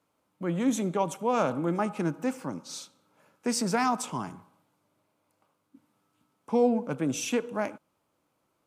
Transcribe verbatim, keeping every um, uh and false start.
We're using God's word and we're making a difference. This is our time. Paul had been shipwrecked.